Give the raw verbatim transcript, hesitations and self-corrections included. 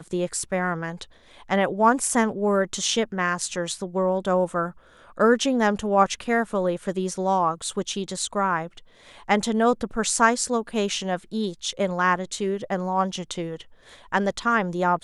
of the experiment, and at once sent word to shipmasters the world over, urging them to watch carefully for these logs which he described, and to note the precise location of each in latitude and longitude, and the time the observation